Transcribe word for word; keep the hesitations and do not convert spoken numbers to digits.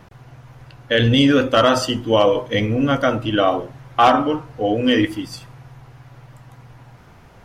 El nido estará situado en un acantilado, árbol o un edificio.